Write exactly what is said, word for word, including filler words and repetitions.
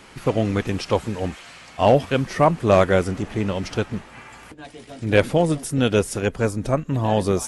Lieferungen mit den Stoffen um. Auch im Trump-Lager sind die Pläne umstritten. Der Vorsitzende des Repräsentantenhauses,